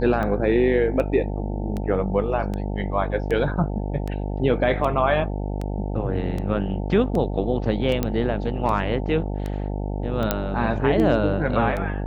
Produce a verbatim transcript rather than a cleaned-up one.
Thế làm có thấy bất tiện không? Kiểu là muốn làm người ngoài cho sướng nhiều cái khó nói á. Rồi mình trước một cũng một thời gian mình đi làm bên ngoài á chứ, nhưng mà à, thấy là thoải mái mà.